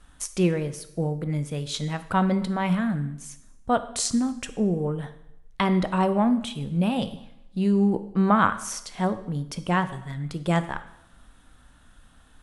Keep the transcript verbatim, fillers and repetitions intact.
mysterious organization have come into my hands, but not all, and I want you, nay, you must help me to gather them together.